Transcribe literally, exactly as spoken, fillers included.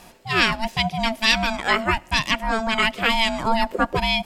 Yeah, we're thinking of them, and I hope that everyone, when I can, all your property